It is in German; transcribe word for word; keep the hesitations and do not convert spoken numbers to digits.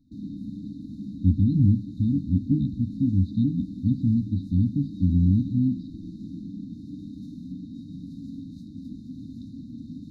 Die Bahnhof kann an unattraktiven Stellen außerhalb des Dorfes über Niedrigt